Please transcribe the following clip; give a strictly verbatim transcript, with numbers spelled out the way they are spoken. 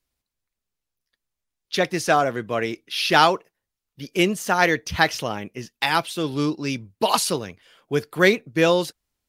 Check this out, everybody. Shout, the Insider text line is absolutely bustling with great bills